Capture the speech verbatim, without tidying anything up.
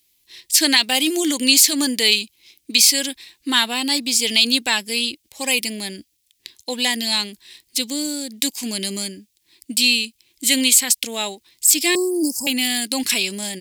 सोनाबारि मुलुगनि सोमोन्दै बिसोर माबा नायबिजिरनायनि बागै फरायदोंमोन अब्लानो आं जोबोद दुखु मोनोमोन दि जोंनि शास्त्रआव सिगांनिफ्रायनो दंखायोमोन